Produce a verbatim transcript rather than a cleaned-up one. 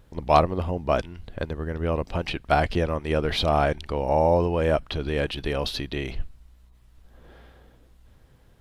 on the bottom of the home button, and then we're going to be able to punch it back in on the other side, go all the way up to the edge of the L C D.